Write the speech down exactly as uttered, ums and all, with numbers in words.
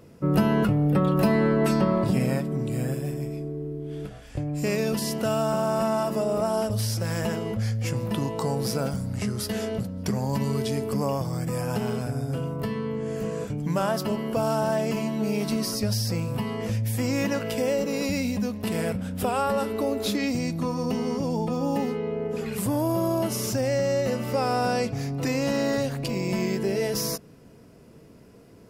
Yeah, yeah. Eu estava lá no céu, junto com os anjos, no trono de glória. Mas meu pai me disse assim: filho querido, quero falar contigo. Você vai ter que descer.